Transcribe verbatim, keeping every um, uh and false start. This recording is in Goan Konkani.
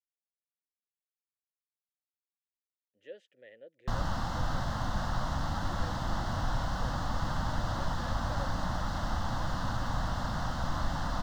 जस्ट मेहनत घेऊन